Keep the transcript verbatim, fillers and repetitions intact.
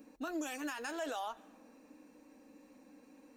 มันเหมือนขนาดนั้นเลยเหรอ